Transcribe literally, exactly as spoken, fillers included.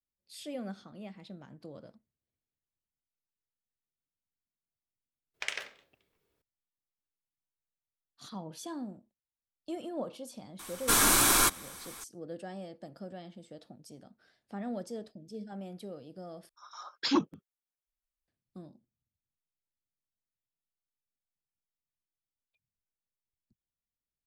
适用的行业还是蛮多的。好像，因为因为我之前学这个专业嘛，我这我的专业本科专业是学统计的，反正我记得统计方面就有一个，嗯，